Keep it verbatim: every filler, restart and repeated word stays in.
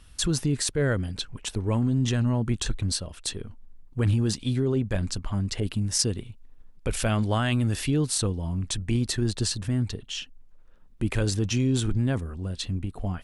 This was the experiment which the Roman general betook himself to, when he was eagerly bent upon taking the city, but found lying in the field so long to be to his disadvantage, because the Jews would never let him be quiet.